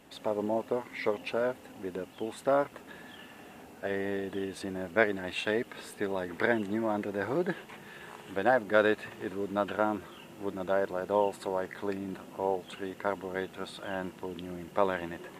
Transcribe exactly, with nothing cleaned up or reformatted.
It's power motor, short shaft with a pull start. It is in a very nice shape, still like brand new under the hood. When I've got it, it would not run, would not idle at all, so I cleaned all three carburetors and put new impeller in it.